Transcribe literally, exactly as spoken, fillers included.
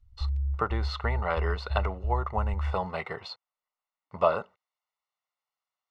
produce screenwriters, and award-winning filmmakers. But